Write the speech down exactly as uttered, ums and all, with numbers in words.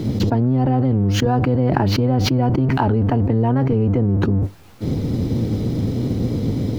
Espainiarraren museoak ere hasiera-hasieratik argitalpen lanak egiten ditu.